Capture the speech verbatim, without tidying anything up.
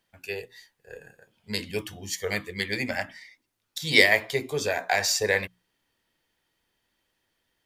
anche eh, meglio tu, sicuramente meglio di me, chi è, che cos'è essere animale.